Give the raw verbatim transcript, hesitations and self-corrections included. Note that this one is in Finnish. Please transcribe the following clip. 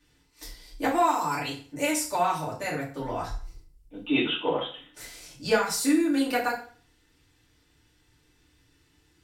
Ja vaari, Esko Aho, tervetuloa. Kiitos kovasti. Ja syy, minkä takia